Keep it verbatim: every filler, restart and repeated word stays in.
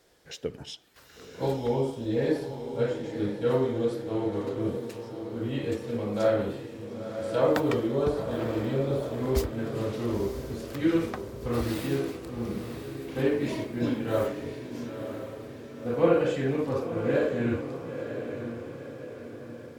Istumas. O mūsų Jėzus, aš išlaikiau juos tavo vardu, kurį esi man davęs. Saugojau juos ir nė vienas jų nepražuvo, išskyrus pražūties sūnų. Taip išsipildė raštas. Dabar aš einu pas tave ir